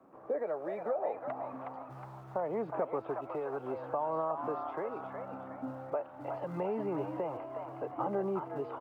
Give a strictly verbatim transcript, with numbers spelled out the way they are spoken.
They're going to regrow. All right, here's a couple of turkey tails that have just fallen off this tree. But it's amazing to think that underneath this